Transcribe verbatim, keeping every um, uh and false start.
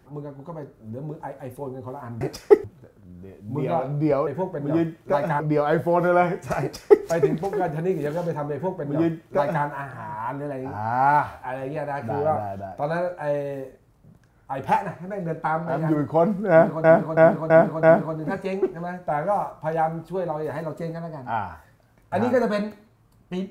มึงกับกูก็ไปเดี๋ยวมึงไอไอโฟนกันคนละอันเดี๋ยวเดี๋ยวไอพวกเป็นรายการเดี๋ยวไอโฟนอะไรใช่ไปถึงพวกกันทันนี้ก็จะไปทำในพวกเป็นรายการอาหารหรืออะไรอะไรเงี้ยนะคือว่าตอนนั้นไอไอแพะนะให้แม่งเดินตามไปอยู่คนมีคนมีคนมีคนมีคนมีคนหนึ่งถ้าเจ๊งใช่ไหมแต่ก็พยายามช่วยเราอย่าให้เราเจ๊งกันแล้วกันอันนี้ก็จะเป็น